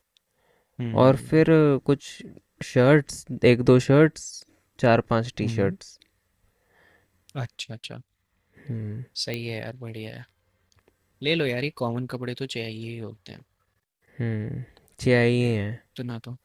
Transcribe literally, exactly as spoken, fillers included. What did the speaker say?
और हम्म। फिर कुछ शर्ट्स, एक दो शर्ट्स, चार पांच टी हम्म। शर्ट्स। अच्छा अच्छा। हम्म। सही है यार, बढ़िया है। ले लो यार, ये कॉमन कपड़े तो चाहिए ही होते हैं। हम्म, चाहिए हैं। इतना तो